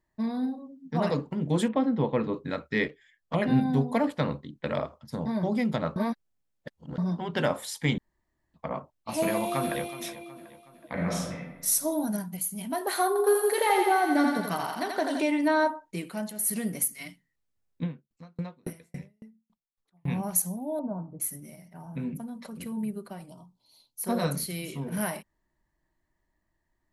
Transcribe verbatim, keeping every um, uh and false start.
うーん、で、なんか、はい。うん、ごじゅっパーセントわかるぞってなって、あれ、んどっかうーん、ら来たのって言ったら、そのうん、方言かなとうん、うん。思ったらスペインだから、あ、へそれはわかんないよ。え、ありますね。そうなんですね。まあ、まあ半分ぐらいはなんとか、なんか似てるなっていう感じはするんですね。うん、なんとなくですね。うん、ああ、そうなんですね。ああ、なかうん。なか興味深いな。そう、ただ、私、そう。はい。